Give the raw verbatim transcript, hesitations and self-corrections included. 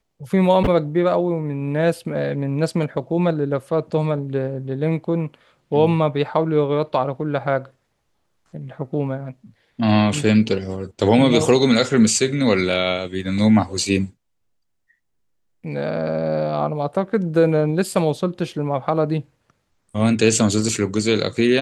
وفي مؤامرة كبيرة قوي من الناس من الناس من الحكومة اللي لفت التهمة ل- للينكولن، مم. وهم بيحاولوا يغطوا على كل حاجة، الحكومة يعني. اه فهمت الحوار. طب هما المو... بيخرجوا من الاخر من السجن ولا بيدنهم محبوسين؟ آه، على ما أعتقد أنا لسه ما وصلتش للمرحلة دي. هو انت لسه ما وصلتش للجزء الاخير